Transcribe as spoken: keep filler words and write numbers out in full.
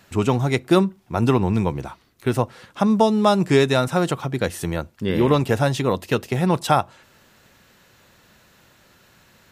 조정하게끔 만들어 놓는 겁니다. 그래서 한 번만 그에 대한 사회적 합의가 있으면 예. 이런 계산식을 어떻게 어떻게 해놓자.